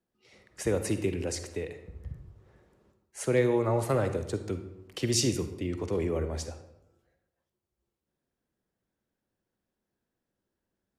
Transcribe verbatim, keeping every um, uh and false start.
癖がついているらしくて、それを直さないとちょっと厳しいぞっていうことを言われました。